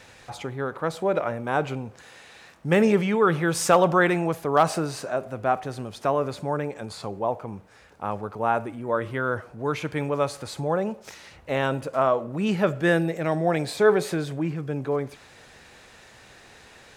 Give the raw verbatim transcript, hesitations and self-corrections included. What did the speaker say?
Pastor here at Crestwood. I imagine many of you are here celebrating with the Russes at the baptism of Stella this morning, and so welcome. Uh, we're glad that you are here worshiping with us this morning. And uh, we have been, in our morning services, we have been going through